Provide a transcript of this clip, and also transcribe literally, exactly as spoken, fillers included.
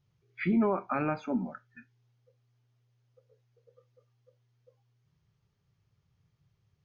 Fino alla sua morte.